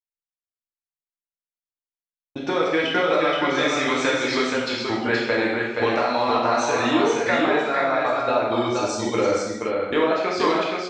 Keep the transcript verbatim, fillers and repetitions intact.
Então, eu queria te perguntar, tipo assim, se você é pessoa que tipo, prefere botar a mão na taça ali ou ficar mais na parte da luz, assim, pra... Eu acho que eu sou, eu acho que eu sou.